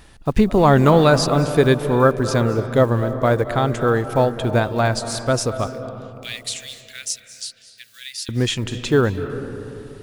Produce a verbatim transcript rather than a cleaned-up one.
A people are no less unfitted for representative government by the contrary fault to that last specified, by extreme passiveness and ready submission to tyranny.